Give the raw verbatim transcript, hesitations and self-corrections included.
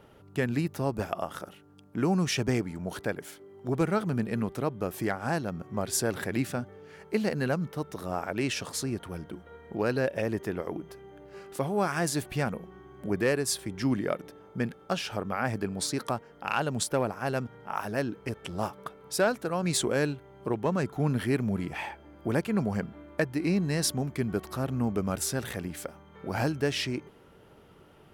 كان ليه طابع آخر، لونه شبابي ومختلف. وبالرغم من أنه تربى في عالم مارسيل خليفة، إلا أن لم تطغى عليه شخصية والده ولا آلة العود. فهو عازف بيانو ودارس في جوليارد، من أشهر معاهد الموسيقى على مستوى العالم على الإطلاق. سألت رامي سؤال ربما يكون غير مريح ولكنه مهم: قد إيه الناس ممكن بتقارنه بمارسيل خليفة؟ وهل ده شيء